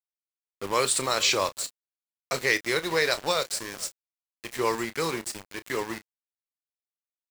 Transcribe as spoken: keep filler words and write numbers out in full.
The most amount of shots. Okay, the only way that works is if you're a rebuilding team. But if you're a re-